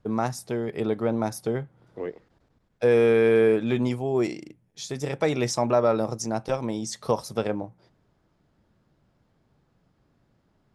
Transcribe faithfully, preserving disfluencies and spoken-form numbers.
le Master et le Grandmaster. Oui. Euh, le niveau, est- je te dirais pas il est semblable à l'ordinateur, mais il se corse vraiment.